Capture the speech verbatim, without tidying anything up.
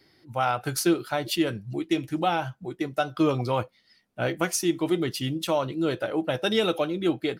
và thực sự khai triển mũi tiêm thứ ba, mũi tiêm tăng cường rồi. Đấy, vaccine covid mười chín cho những người tại Úc này. Tất nhiên là có những điều kiện